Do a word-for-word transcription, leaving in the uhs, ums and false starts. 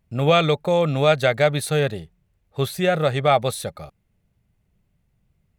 ନୂଆ ଲୋକ ଓ ନୂଆ ଜାଗା ବିଷୟରେ, ହୁସିଆର୍ ରହିବା ଆବଶ୍ୟକ ।